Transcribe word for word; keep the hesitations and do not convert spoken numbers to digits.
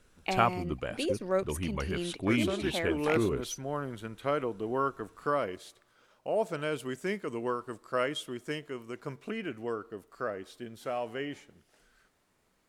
top of the basket, these ropes though he might have squeezed his head through it. The lesson this morning is entitled The Work of Christ. Often as we think of the work of Christ, we think of the completed work of Christ in salvation.